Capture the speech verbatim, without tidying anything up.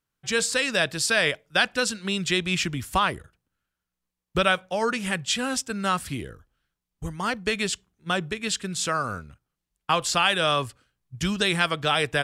Just say that to say that doesn't mean J B should be fired. But I've already had just enough here where my biggest my biggest concern outside of do they have a guy at that